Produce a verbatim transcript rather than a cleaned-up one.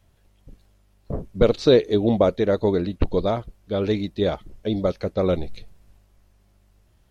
Bertze egun baterako geldituko da galdegitea hainbat katalanek.